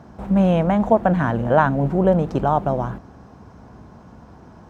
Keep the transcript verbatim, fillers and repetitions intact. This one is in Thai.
เมย์แม่งโคตรปัญหาเหลือรังมึงพูดเรื่องนี้กี่รอบแล้ววะ